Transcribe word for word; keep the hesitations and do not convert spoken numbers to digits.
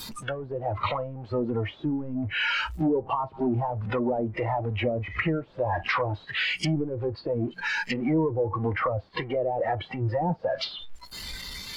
those that have claims, those that are suing, will possibly have the right to have a judge pierce that trust, even if it's a an irrevocable trust, to get at Epstein's assets.